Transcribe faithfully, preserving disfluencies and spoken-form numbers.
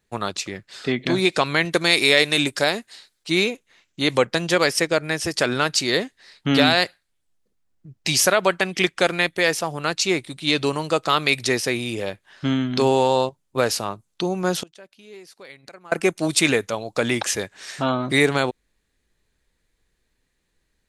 होना चाहिए। ठीक तो है। ये कमेंट में एआई ने लिखा है कि ये बटन जब ऐसे करने से चलना चाहिए, क्या हम्म। तीसरा बटन क्लिक करने पे ऐसा होना चाहिए, क्योंकि ये दोनों का काम एक जैसा ही है। तो हम्म। वैसा तो मैं सोचा कि ये इसको एंटर मार के पूछ ही लेता हूँ कलीग से। हाँ। फिर मैं